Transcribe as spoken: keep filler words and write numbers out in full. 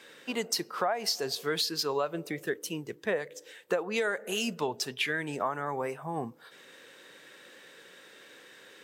to Christ, as verses eleven through thirteen depict, that we are able to journey on our way home.